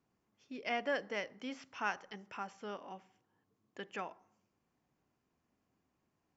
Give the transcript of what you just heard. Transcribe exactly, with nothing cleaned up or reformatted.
he added that this part and parcel of the job